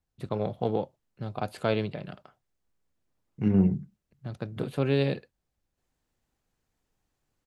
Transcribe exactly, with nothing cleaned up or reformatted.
てかもうほぼ、なんか扱えるみたいな。うん。なんかど、それ